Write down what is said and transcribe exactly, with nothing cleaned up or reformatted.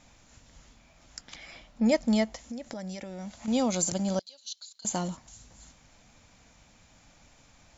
Нет, нет, не планирую. Мне уже звонила девушка, сказала.